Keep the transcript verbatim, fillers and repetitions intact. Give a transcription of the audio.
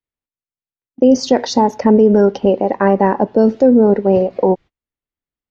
These structures can be located either above the roadway or